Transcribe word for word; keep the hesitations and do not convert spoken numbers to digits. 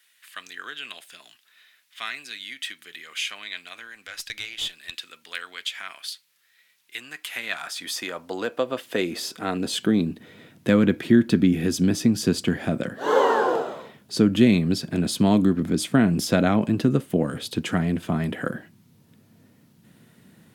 from the original film, finds a YouTube video showing another investigation into the Blair Witch House. In the chaos, you see a blip of a face on the screen that would appear to be his missing sister Heather. So James and a small group of his friends set out into the forest to try and find her.